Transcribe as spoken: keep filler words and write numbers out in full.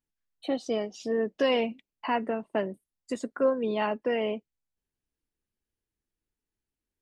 确实也是对他的粉，就是歌迷啊，对